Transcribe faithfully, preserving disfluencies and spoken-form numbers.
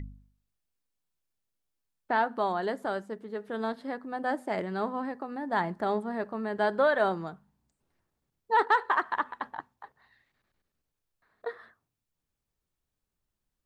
Tá bom, olha só, você pediu pra eu não te recomendar série, eu não vou recomendar, então eu vou recomendar Dorama.